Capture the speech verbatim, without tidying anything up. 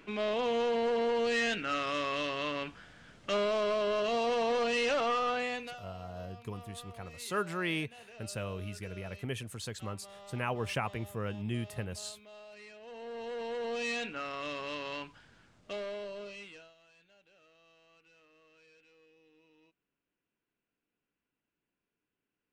Uh, going through some kind of a surgery, and so he's going to be out of commission for six months. So now we're shopping for a new tennis.